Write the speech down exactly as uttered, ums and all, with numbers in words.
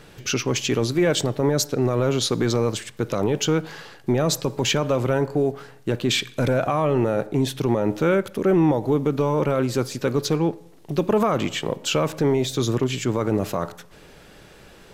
w przyszłości rozwijać, natomiast należy sobie zadać pytanie, czy miasto posiada w ręku jakieś realne instrumenty, które mogłyby do realizacji tego celu doprowadzić. No, trzeba w tym miejscu zwrócić uwagę na fakt,